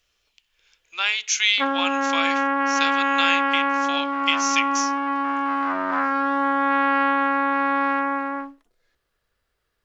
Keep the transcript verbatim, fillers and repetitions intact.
nine three one five seven nine eight four eight six.